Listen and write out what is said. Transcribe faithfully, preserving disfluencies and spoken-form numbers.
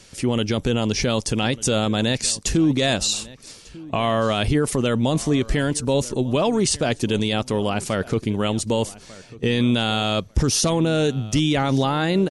If you want to jump in on the show tonight, uh, my next two guests are uh, here for their monthly appearance, both well-respected in the outdoor live fire cooking realms, both in uh, Persona D Online